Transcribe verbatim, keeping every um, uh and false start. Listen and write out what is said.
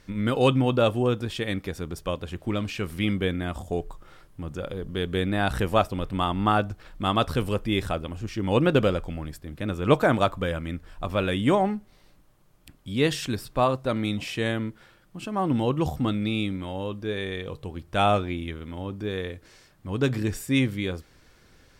מאוד מאוד אהבו את זה שאין כסף בספרטה, שכולם שווים בעיני החוק, בעיני החברה, זאת אומרת, מעמד, מעמד חברתי אחד, זה משהו שמאוד מדבר לקומוניסטים, כן? אז זה לא קיים רק בימין, אבל היום יש לספרטה מין שם, כמו שאמרנו, מאוד לוחמני, מאוד אה, אוטוריטרי ומאוד אה, מאוד אגרסיבי, אז